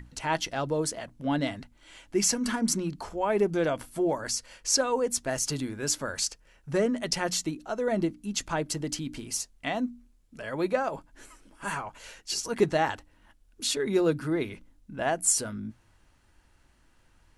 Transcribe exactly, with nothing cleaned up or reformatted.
Attach elbows at one end. They sometimes need quite a bit of force, so it's best to do this first. Then attach the other end of each pipe to the T-piece, and there we go. Wow, just look at that. I'm sure you'll agree. That's some